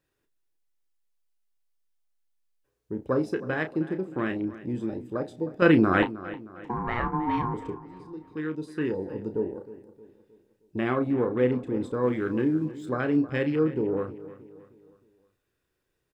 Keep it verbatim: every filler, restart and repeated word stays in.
Replace it back into the frame using a flexible putty knife to easily clear the seal of the door. Now you are ready to install your new sliding patio door.